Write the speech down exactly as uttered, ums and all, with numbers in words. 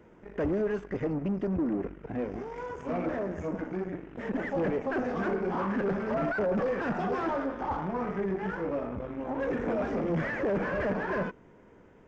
Tañuelas que han vinto en bulur.